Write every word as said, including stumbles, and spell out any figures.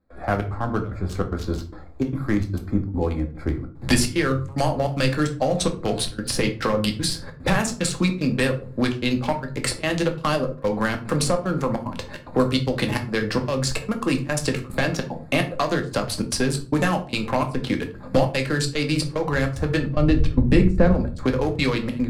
having carbon reduction services increase as people going into treatment. This year, Vermont lawmakers also bolstered safe drug use, passing a sweeping bill which in part expanded a pilot program from southern Vermont, where people can have their drugs chemically tested for fentanyl and other substances without being prosecuted. Lawmakers say these programs have been funded through big settlements with opioid manufacturers